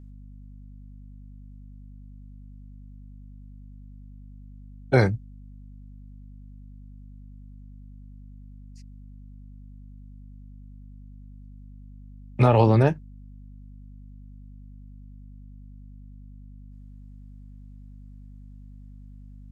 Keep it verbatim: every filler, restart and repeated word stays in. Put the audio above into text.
うん。なるほどね。